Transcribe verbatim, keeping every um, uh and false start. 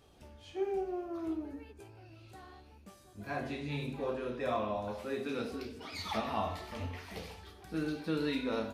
你看，轻轻一过就掉了，所以这个是很好，很，这是就是一个